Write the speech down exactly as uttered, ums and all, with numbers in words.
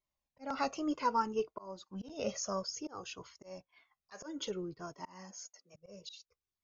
به راحتی میتوان یک بازگویهی احساسی آشفته از آنچه روی داده است نوشت.